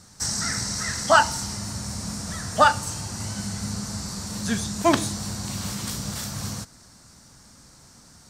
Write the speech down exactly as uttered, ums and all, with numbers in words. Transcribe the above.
Platz! Platz! Zeus, Fuß!